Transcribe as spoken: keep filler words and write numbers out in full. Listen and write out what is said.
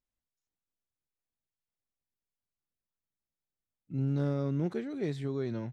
Não, nunca joguei esse jogo aí, não.